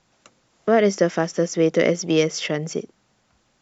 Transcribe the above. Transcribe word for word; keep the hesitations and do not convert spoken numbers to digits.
What IS The fastest Way to S B S Transit